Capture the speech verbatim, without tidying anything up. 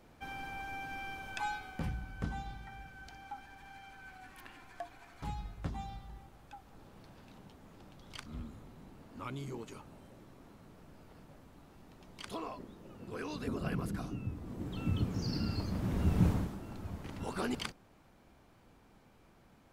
何用じゃ。殿、ご用でございますか。他に